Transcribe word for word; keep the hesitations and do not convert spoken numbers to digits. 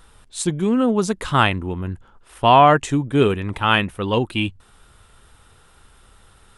Siguna was a kind woman, far too good and kind for Loki.